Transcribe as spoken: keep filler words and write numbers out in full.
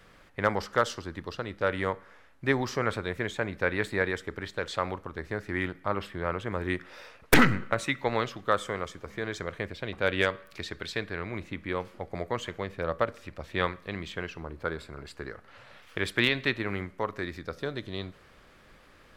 en ambos casos de tipo sanitario, de uso en las atenciones sanitarias diarias que presta el SAMUR Protección Civil a los ciudadanos de Madrid, así como en su caso en las situaciones de emergencia sanitaria que se presenten en el municipio o como consecuencia de la participación en misiones humanitarias en el exterior. El expediente tiene un importe de licitación de quinientos